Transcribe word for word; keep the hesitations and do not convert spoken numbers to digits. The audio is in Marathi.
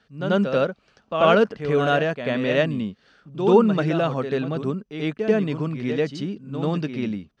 नंतर पाळत ठेवणाऱ्या कॅमेऱ्यांनी दोन महिला हॉटेलमधून एकट्या निघून गेल्याची नोंद केली.